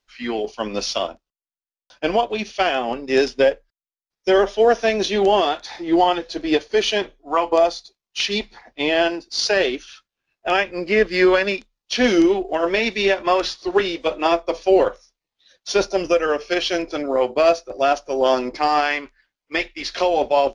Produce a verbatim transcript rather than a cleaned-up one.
fuel from the sun. And what we found is that there are four things you want. You want it to be efficient, robust, cheap, and safe. And I can give you any two, or maybe at most three, but not the fourth. Systems that are efficient and robust, that last a long time, make these co-evolved